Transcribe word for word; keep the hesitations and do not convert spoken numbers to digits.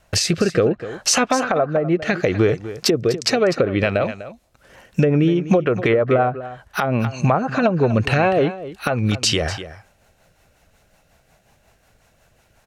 सिफोरखौ साफा खालामनायनि थाखायबो जोबोद साबायखर बिनानाव। नोंनि मदद गैयाब्ला आं मा खालामगौमोनथाय आं मिथिया।